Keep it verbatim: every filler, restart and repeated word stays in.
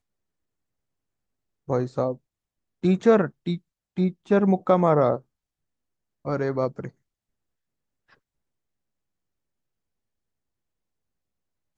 भाई साहब, teacher T, teacher मुक्का मारा। अरे बाप रे।